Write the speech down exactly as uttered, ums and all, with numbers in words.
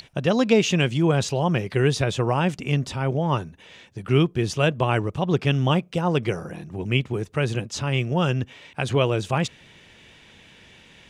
A delegation of U S lawmakers has arrived in Taiwan. The group is led by Republican Mike Gallagher and will meet with President Tsai Ing-wen as well as Vice